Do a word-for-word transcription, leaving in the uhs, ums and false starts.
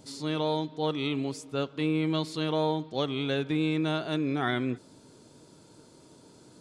الصراط المستقيم صراط الذين أنعمت